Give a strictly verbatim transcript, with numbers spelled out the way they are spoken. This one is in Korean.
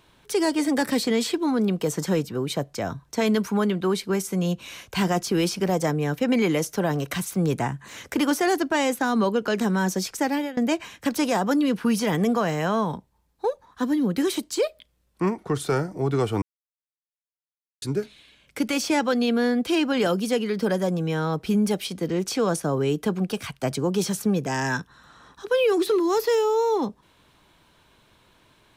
솔직하게 생각하시는 시부모님께서 저희 집에 오셨죠. 저희는 부모님도 오시고 했으니 다 같이 외식을 하자며 패밀리 레스토랑에 갔습니다. 그리고 샐러드바에서 먹을 걸 담아와서 식사를 하려는데 갑자기 아버님이 보이질 않는 거예요. 어? 아버님 어디 가셨지? 응? 글쎄 어디 가셨는데? 그때 시아버님은 테이블 여기저기를 돌아다니며 빈 접시들을 치워서 웨이터분께 갖다 주고 계셨습니다. 아버님 여기서 뭐 하세요?